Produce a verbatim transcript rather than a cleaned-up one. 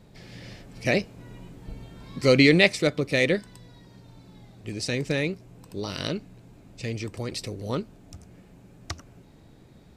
Okay. Go to your next replicator. Do the same thing. Line. Change your points to one.